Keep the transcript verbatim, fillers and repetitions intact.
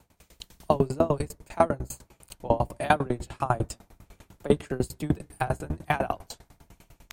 Although his parents were of average height, Baker stood as an adult.